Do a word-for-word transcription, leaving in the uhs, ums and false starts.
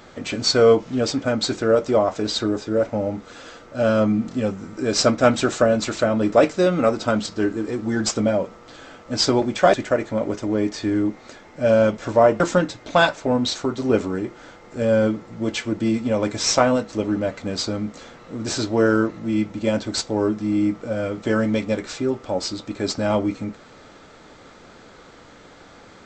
And so, you know, sometimes if they're at the office or if they're at home, um, you know, sometimes their friends or family like them, and other times it, it weirds them out. And so what we try is we try to come up with a way to uh, provide different platforms for delivery, uh, which would be, you know, like a silent delivery mechanism. This is where we began to explore the uh, varying magnetic field pulses, because now we can